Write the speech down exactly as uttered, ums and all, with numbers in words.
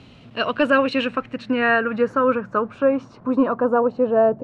Okazało się, że faktycznie ludzie są, że chcą przyjść. Później okazało się, że